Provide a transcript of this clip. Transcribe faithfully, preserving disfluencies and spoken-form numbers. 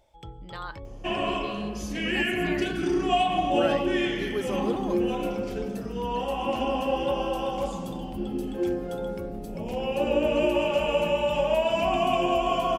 not maybe necessary. Right. It was a little...